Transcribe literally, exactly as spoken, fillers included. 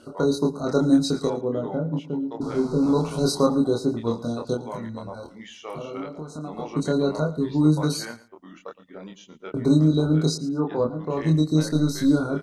तो इसको other name से क्या बोला था, लोग एस्कॉर्बिक एसिड बोलते हैं केमिकल में। अगला क्वेश्चन आपको पूछा गया था कि who is this dream eleven के सीईओ कौन है। तो अभी देखिए इसके जो सीईओ है